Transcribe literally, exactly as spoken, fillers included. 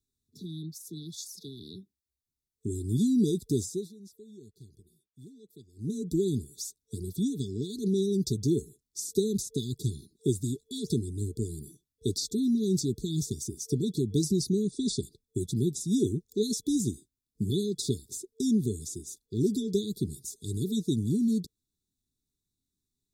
com slash three. When you make decisions for your company, you look for the no-brainers. And if you have a lot of mailing to do, Stamps dot com is the ultimate no-brainer. It streamlines your processes to make your business more efficient, which makes you less busy. Mail checks, invoices, legal documents, and everything you need